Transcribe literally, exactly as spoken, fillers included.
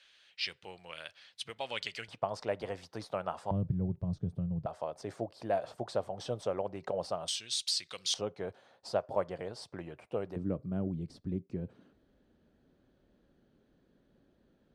Je sais pas, moi. Tu peux pas avoir quelqu'un qui pense que la gravité, c'est une affaire, puis l'autre pense que c'est une autre affaire. Il faut, qu'il a, faut que ça fonctionne selon des consensus, puis c'est comme ça que ça progresse. Puis il y a tout un développement où il explique que